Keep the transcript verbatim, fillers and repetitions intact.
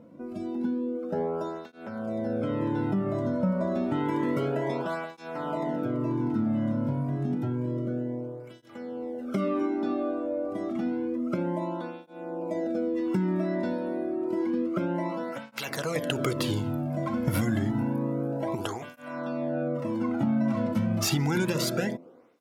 Claqueron est tout petit, velu, doux. Si moelleux d'aspect,